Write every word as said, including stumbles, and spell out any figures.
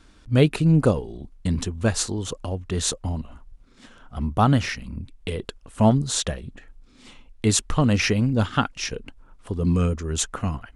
making gold into vessels of dishonour, and banishing it from the state, is punishing the hatchet for the murderer's crime.